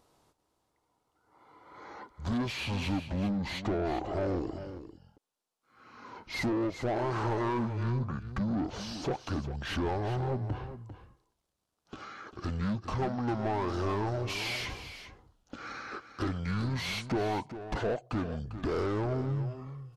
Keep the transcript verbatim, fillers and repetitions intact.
This is a Blue Star home. So if I hire you to do a fucking job, and you come to my house, and you start talking down